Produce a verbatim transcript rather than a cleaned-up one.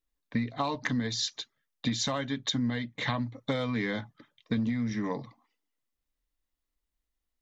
the alchemist decided to make camp earlier than usual.